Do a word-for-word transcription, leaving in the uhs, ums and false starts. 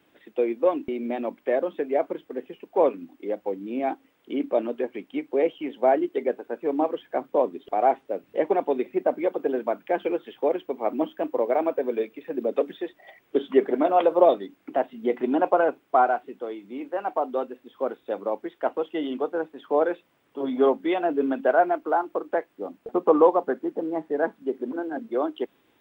φυτοειδών υμενοπτέρων σε διάφορες περιοχές του κόσμου. Η Ιαπωνία, η Νότια Αφρική, που έχει εισβάλει και εγκατασταθεί ο μαύρος ακαθόδης, παράστατος. Έχουν αποδειχθεί τα πιο αποτελεσματικά σε όλες τις χώρες που εφαρμόστηκαν προγράμματα βιολογικής αντιμετώπισης του συγκεκριμένου αλευρόδι. Τα συγκεκριμένα παρα... παρασιτοειδή δεν απαντώνται στις χώρες της Ευρώπης, καθώς και γενικότερα στις χώρες του European Mediterranean Plant Protection. Αυτό το λόγο απαιτείται μια σειρά συγκεκριμένων ενεργειών και